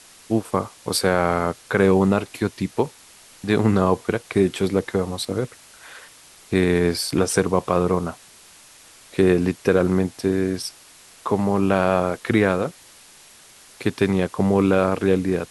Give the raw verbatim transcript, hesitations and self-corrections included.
Ufa, o sea, creó un arqueotipo de una ópera, que de hecho es la que vamos a ver, que es la serva padrona, que literalmente es como la criada que tenía como la realidad